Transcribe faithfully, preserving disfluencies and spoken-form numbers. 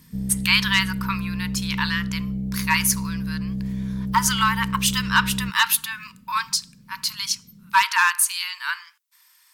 Geldreise-Community alle den Preis holen würden. Also Leute, abstimmen, abstimmen, abstimmen und natürlich weitererzählen an